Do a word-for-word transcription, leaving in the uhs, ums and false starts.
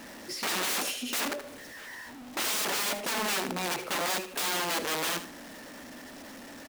Sí, sí. Me desconecta, ¿verdad?